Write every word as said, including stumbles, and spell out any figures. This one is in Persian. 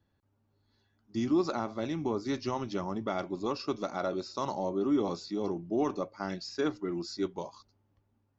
دیروز اولین بازی جام جهانی برگزار شد و عربستان آبروی آسیا رو برد و پنج صفر به روسیه باخت.